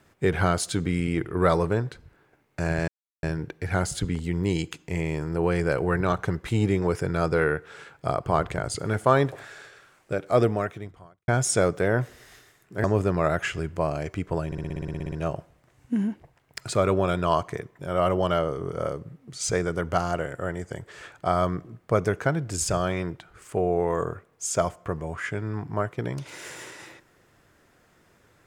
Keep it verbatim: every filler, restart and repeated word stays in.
It has to be relevant, and, and it has to be unique in the way that we're not competing with another uh, podcast. And I find that other marketing podcasts out there, some of them are actually by people I know. Mm-hmm. So I don't want to knock it. I don't want to uh, say that they're bad or, or anything. Um, but they're kind of designed for self-promotion marketing.